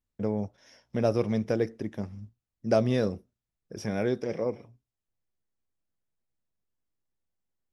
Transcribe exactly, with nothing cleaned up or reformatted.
Pero mera tormenta eléctrica. Da miedo. Escenario de terror.